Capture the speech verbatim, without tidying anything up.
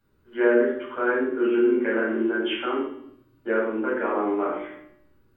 Cəlil Tugay'ın özünün qələmindən çıxan Yadımda Qalanlar.